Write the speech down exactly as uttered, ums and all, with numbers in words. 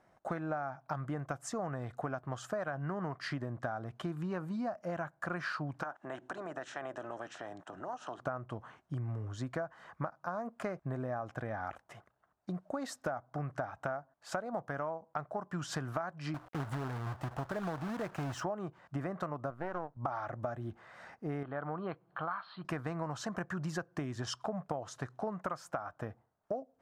quella ambientazione, quell'atmosfera non occidentale che via via era cresciuta nei primi decenni del Novecento, non soltanto in musica, ma anche nelle altre arti. In questa puntata saremo però ancora più selvaggi e violenti. Potremmo dire che i suoni diventano davvero barbari e le armonie classiche vengono sempre più disattese, scomposte, contrastate o